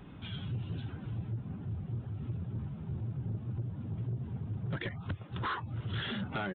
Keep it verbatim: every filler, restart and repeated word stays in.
Okay. All right.